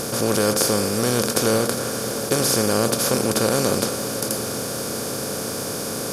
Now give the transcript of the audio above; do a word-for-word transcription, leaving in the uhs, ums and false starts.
wurde er zum Minute Clerk im Senat von Utah ernannt.